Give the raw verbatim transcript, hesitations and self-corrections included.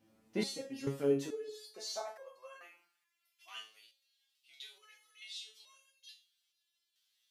This step is referred to as the cycle of learning. Finally, you do whatever it is you've learned.